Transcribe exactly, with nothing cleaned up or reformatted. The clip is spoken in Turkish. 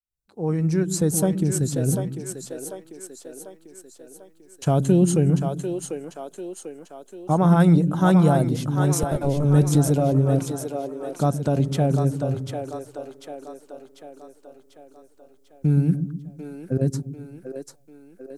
Oyuncu seçsen kimi seçerdin? Çağatay Ulusoy mu? Ama hangi hangi hali şimdi? Mesela o Medcezir hali var. Gaddar içeride falan. Hı. Evet. Evet.